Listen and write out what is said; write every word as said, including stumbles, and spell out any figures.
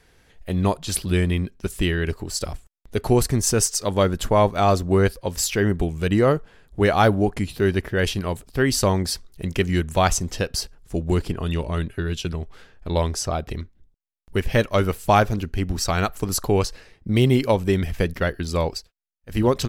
and not just learning the theoretical stuff. The course consists of over twelve hours worth of streamable video where I walk you through the creation of three songs and give you advice and tips for working on your own original alongside them. We've had over five hundred people sign up for this course. Many of them have had great results. If you want to